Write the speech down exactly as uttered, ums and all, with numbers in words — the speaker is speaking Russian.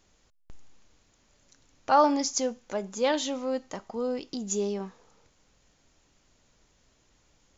полностью поддерживаю такую идею